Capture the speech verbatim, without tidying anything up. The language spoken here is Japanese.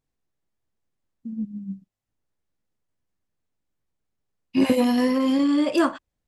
うん。へえ、いや、